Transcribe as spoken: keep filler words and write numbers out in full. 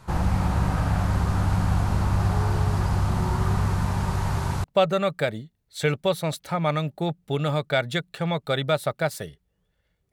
ଉତ୍ପାଦନକାରୀ ଶିଳ୍ପସଂସ୍ଥାମାନଙ୍କୁ ପୁନଃକାର୍ଯ୍ୟକ୍ଷମ କରିବା ସକାଶେ